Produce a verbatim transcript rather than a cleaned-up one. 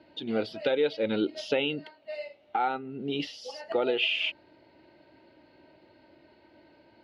universitarios en el Saint Anne's College